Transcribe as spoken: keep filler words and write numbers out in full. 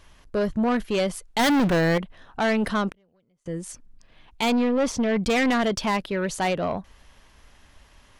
Both Morpheus and the bird are incompetent witnesses, and your listener dare not attack your recital.